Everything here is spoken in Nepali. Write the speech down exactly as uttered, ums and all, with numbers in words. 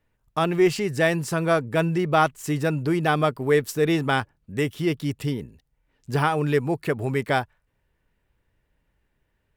अन्वेशी जैनसँग गन्दी बात सिजन दुई नामक वेब सिरिजमा देखिएकी थिइन्, जहाँ उनले मुख्य भूमिका।